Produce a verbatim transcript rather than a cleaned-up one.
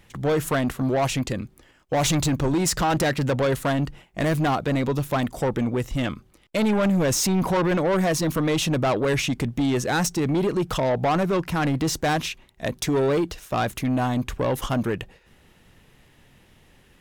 boyfriend from Washington. Washington police contacted the boyfriend and have not been able to find Corbin with him. Anyone who has seen Corbin or has information about where she could be is asked to immediately call Bonneville County Dispatch at two oh eight, five two nine, twelve hundred.